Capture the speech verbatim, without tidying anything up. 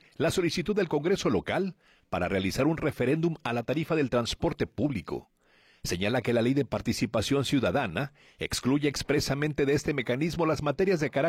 La solicitud del Congreso local para realizar un referéndum a la tarifa del transporte público señala que la Ley de Participación Ciudadana excluye expresamente de este mecanismo las materias de carácter